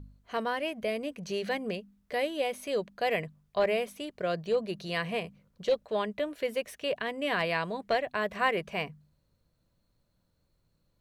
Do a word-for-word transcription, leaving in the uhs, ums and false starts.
हमारे दैनिक जीवन में कई ऐसे उपकरण और ऐसी प्रौद्योगिकियां हैं जो क्वांटम फिज़िक्स के अन्य आयामों पर आधारित हैं।